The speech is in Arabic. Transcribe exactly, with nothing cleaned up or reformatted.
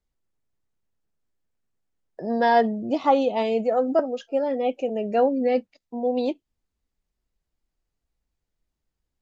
ما دي حقيقة، يعني دي أكبر مشكلة هناك، إن الجو هناك مميت.